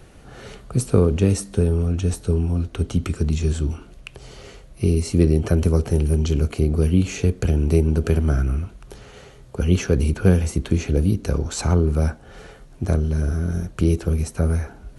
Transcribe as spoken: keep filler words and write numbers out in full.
Questo gesto è un gesto molto tipico di Gesù e si vede tante volte nel Vangelo che guarisce prendendo per mano. Guarisce o addirittura restituisce la vita o salva dal Pietro che stava